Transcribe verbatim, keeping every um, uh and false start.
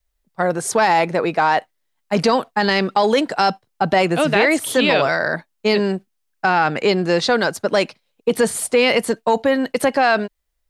part of the swag that we got. I don't, and I'm, I'll link up a bag that's, oh, that's very cute. Similar in, um, in the show notes, but like it's a stand, it's an open, it's like, um,